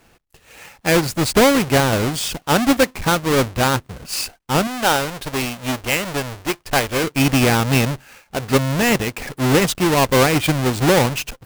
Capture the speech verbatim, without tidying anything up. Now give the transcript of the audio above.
As the story goes, under the cover of darkness, unknown to the Ugandan dictator Idi Amin, a dramatic rescue operation was launched